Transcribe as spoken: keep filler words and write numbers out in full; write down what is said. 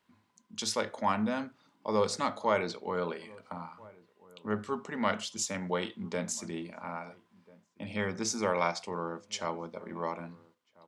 just like Quondam, although it's not quite as oily. Uh, we're pretty much the same weight and density. Uh, and here, this is our last order of cha wood that we brought in.